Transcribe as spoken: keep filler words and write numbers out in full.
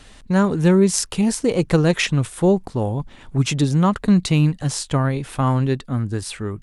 Now, there is scarcely a collection of folklore which does not contain a story founded on this root.